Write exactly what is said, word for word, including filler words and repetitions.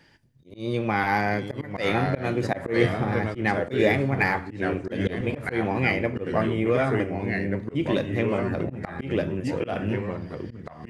Nhưng mà cái mắc tiền lắm cho nên tôi xài free. Khi nào một cái dự án nó nạp thì tận dụng miếng free mỗi ngày nó được bao nhiêu á, mình viết lệnh theo mình thử, mình tập viết lệnh, mình sửa lệnh.